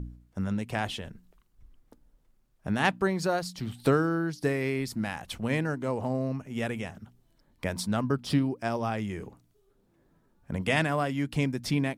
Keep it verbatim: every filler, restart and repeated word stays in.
and then they cash in. And that brings us to Thursday's match. Win or go home yet again against number two L I U. And again, L I U came to Teaneck